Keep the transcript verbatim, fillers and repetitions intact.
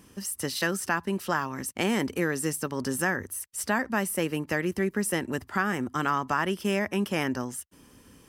to show-stopping flowers and irresistible desserts. Start by saving thirty-three percent with Prime on all body care and candles.